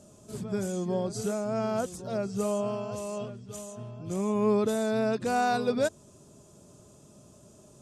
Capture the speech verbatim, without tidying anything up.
واسط ازا نور قلب